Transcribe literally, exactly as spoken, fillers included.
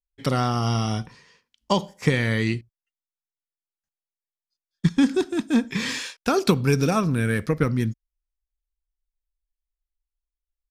tra... Ok. Tra l'altro Blade Runner è proprio ambientato